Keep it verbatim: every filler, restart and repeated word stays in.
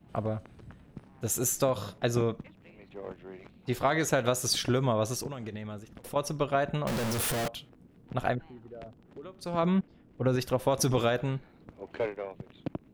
Aber das ist doch, also die Frage ist halt, was ist schlimmer, was ist unangenehmer, sich darauf vorzubereiten und dann sofort nach einem Spiel wieder Urlaub zu haben oder sich darauf vorzubereiten